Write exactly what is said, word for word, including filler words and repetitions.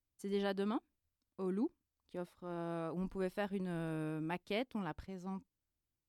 C'est déjà demain, au Loup, qui offre, euh, où on pouvait faire une euh, maquette. On la présente